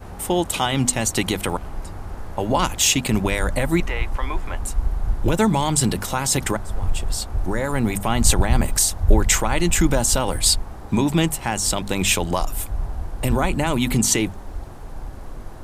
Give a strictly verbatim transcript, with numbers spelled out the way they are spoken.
full time-tested gift around. A watch she can wear every day for movement. Whether mom's into classic dress watches, rare and refined ceramics, or tried and true bestsellers, Movement has something she'll love. And right now you can save